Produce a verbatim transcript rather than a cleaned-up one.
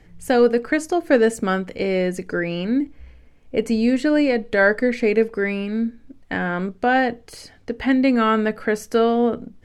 So the crystal for this month is green. It's usually a darker shade of green, um, but depending on the crystal,